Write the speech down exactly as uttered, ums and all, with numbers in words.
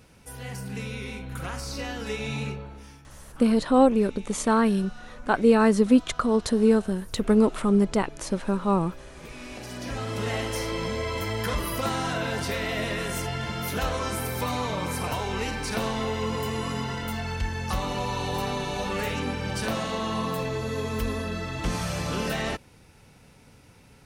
They had hardly uttered the sighing that the eyes of each called to the other to bring up from the depths of her heart.